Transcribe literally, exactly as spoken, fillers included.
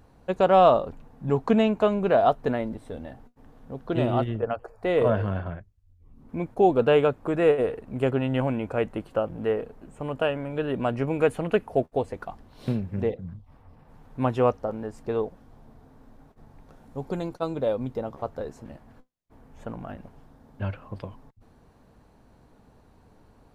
だからろくねんかんぐらい会ってないんですよね。ろくねん会ってなくて、えーはいはいはい、向こうが大学で逆に日本に帰ってきたんで、そのタイミングで、まあ、自分がその時高校生か、うんうんうん、で交わったんですけど、ろくねんかんぐらいは見てなかったですね、その前の。なるほど。